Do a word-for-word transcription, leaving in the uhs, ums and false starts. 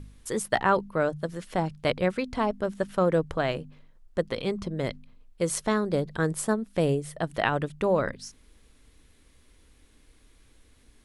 This is the outgrowth of the fact that every type of the photoplay, but the intimate, is founded on some phase of the out-of-doors.